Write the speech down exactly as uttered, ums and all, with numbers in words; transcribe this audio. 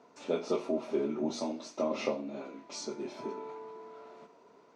Flatte se faufile au son du temps charnel qui se défile.